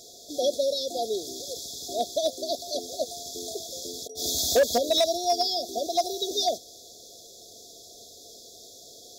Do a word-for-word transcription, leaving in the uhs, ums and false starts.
ठंड लग रही है ना, ठंड लग रही है तुमको?